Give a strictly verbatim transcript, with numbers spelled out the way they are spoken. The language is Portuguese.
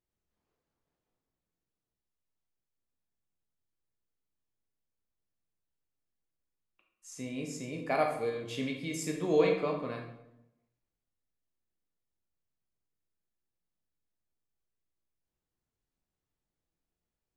Sim, sim, cara, foi um time que se doou em campo, né?